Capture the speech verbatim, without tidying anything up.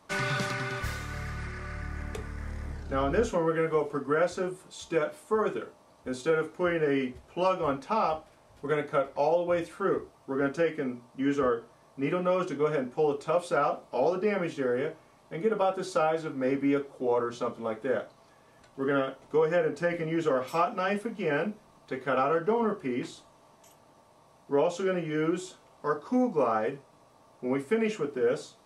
Now on this one we're going to go a progressive step further. Instead of putting a plug on top, we're going to cut all the way through. We're going to take and use our needle nose to go ahead and pull the tufts out, all the damaged area, and get about the size of maybe a quarter or something like that. We're going to go ahead and take and use our hot knife again to cut out our donor piece. We're also going to use our Cool Glide when we finish with this